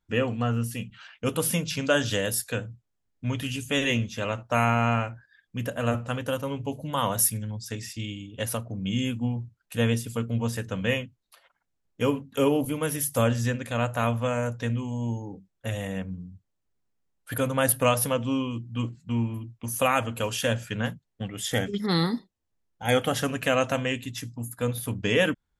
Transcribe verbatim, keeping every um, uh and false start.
Entendeu? Mas assim, eu tô sentindo a Jéssica muito diferente. Ela tá, me tra- ela tá me tratando um pouco mal, assim. Eu não sei se é só comigo. Queria ver se foi com você também. Eu, eu ouvi umas histórias dizendo que ela tava tendo, é, ficando mais próxima do, do, do, do Flávio, que é o chefe, né? Um dos chefes. Uhum. Aí eu tô achando que ela tá meio que, tipo, ficando soberba.